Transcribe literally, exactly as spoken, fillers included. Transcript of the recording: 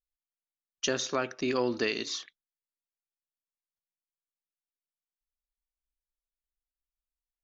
Just like the old days.